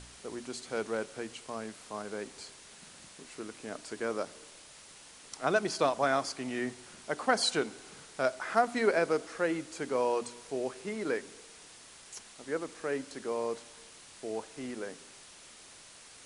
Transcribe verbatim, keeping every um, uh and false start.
that we just heard read, page five fifty-eight, which we're looking at together. And let me start by asking you a question. Uh, have you ever prayed to God for healing? Have you ever prayed to God for healing?